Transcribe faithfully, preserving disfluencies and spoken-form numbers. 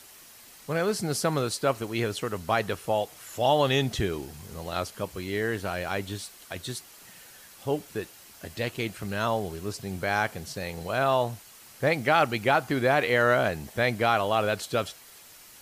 When I listen to some of the stuff that we have sort of by default fallen into in the last couple of years, I, I just I just hope that a decade from now we'll be listening back and saying, well, thank God we got through that era, and thank God a lot of that stuff's